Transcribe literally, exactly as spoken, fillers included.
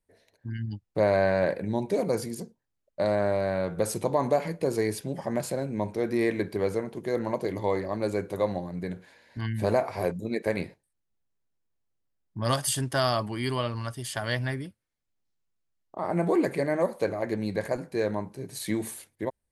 مم. فالمنطقة لذيذة. آه بس طبعا بقى حتة زي سموحة مثلا، المنطقة دي هي اللي بتبقى زي ما تقول كده المناطق اللي هي عاملة زي التجمع عندنا. مم. فلا الدنيا تانية. ما روحتش انت ابو قير ولا المناطق الشعبيه هناك دي؟ آه انا بقول لك يعني انا رحت العجمي، دخلت منطقة السيوف، في